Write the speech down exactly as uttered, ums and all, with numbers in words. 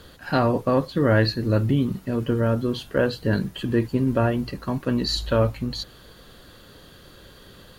Howe authorized Labine, Eldorado's president, to begin buying the company's stock in Singapore.